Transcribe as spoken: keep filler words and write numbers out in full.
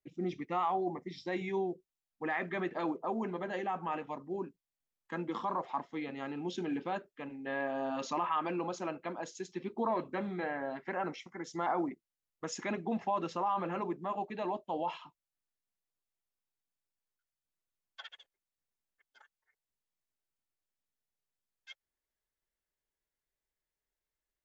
الفينش بتاعه مفيش زيه، ولاعيب جامد قوي. اول ما بدأ يلعب مع ليفربول كان بيخرف حرفيا. يعني الموسم اللي فات كان آه، صلاح عمل له مثلا كام اسيست في كرة قدام آه، فرقة انا مش فاكر اسمها قوي، بس كان الجون فاضي، صلاح عملها له بدماغه كده، الواد طوحها.